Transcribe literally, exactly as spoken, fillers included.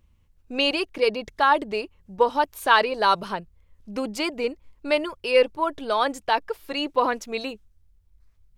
ਮੇਰੇ credit card ਦੇ ਬਹੁਤ ਸਾਰੇ ਲਾਭ ਹਨ। ਦੂਜੇ ਦਿਨ ਮੈਨੂੰ ਏਅਰਪੋਰਟ ਲੌਂਜ ਤੱਕ ਫ੍ਰੀ ਪਹੁੰਚ ਮਿਲੀ।